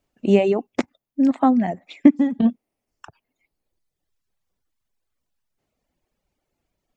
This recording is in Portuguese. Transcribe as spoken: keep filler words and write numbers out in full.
E aí eu não falo nada.